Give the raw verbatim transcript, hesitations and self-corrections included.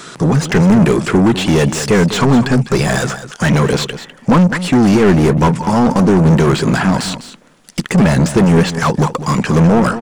The western window through which he had stared so intently has, I noticed, one peculiarity above all other windows in the house. It commands the nearest outlook onto the moor.